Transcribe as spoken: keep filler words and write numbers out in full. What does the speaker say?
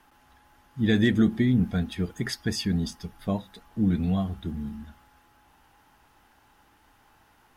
Il a développé une peinture expressionniste forte où le noir domine.